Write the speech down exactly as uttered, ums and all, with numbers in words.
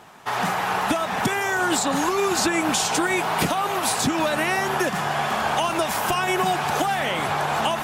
The Bears' losing streak comes to an end on the final play